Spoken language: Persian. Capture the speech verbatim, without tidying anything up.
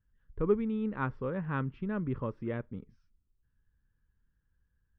تا ببینی این عصای همچین هم بی‌خاصیت نیست.